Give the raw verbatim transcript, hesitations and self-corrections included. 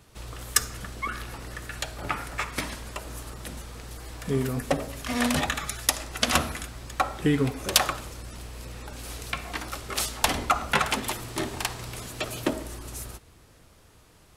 Here you go. Here you go.